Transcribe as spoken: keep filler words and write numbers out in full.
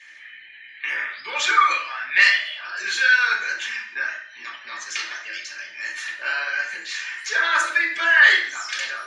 Bonjour, mais je... Non, non, non, ça c'est pas terrible, ça va être... Euh... Tiens, ça fait une paille. Non, mais non.